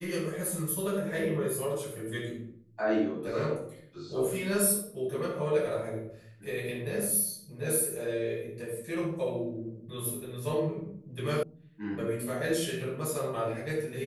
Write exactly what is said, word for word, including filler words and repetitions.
بحيث ان صوتك الحقيقي ما يظهرش في الفيديو. ايوه تمام. بالظبط وفي بالظبط. ناس، وكمان هقول لك على حاجه. آه، الناس الناس آه، تفكيرهم او نظ- نظام دماغهم ما امم. بيتفاعلش غير مثلا مع الحاجات اللي